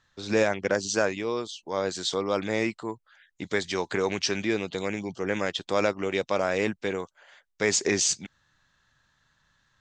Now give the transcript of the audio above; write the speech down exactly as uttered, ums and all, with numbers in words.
pues, le dan gracias a Dios o a veces solo al médico. Y pues yo creo mucho en Dios, no tengo ningún problema, de hecho toda la gloria para Él, pero pues es